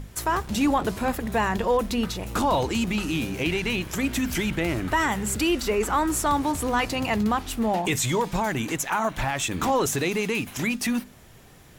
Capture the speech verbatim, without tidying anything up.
Do you want the perfect band or D J? Call E B E eight eight eight, three two three, band. Bands, D Js, ensembles, lighting, and much more. It's your party. It's our passion. Call us at eight eight eight, three two three